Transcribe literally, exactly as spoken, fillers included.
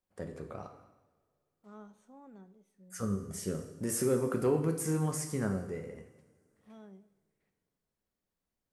たりとか。ああ、そうなんですね。そうなんですよ。で、すごい僕動物も好きなので、はい。